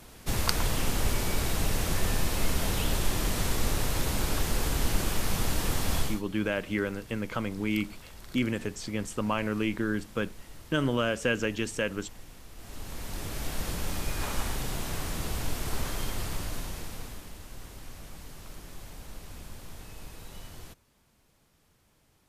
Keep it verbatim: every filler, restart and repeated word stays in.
He will do that here in the in the coming week, even if it's against the minor leaguers. But nonetheless, as I just said, was